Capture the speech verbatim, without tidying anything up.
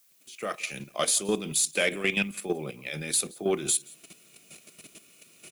destruction, I saw them staggering and falling, and their supporters